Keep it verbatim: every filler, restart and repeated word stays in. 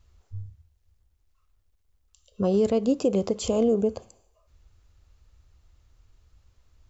мои родители этот чай любят